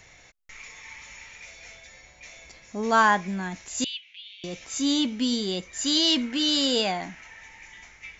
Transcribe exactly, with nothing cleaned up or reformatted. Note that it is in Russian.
ладно тебе тебе тебе